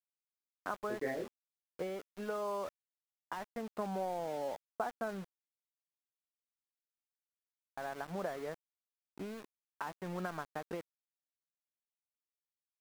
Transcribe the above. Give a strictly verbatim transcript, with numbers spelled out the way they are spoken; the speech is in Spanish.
Ah, pues okay. eh, lo hacen como pasan para las murallas y hacen una masacre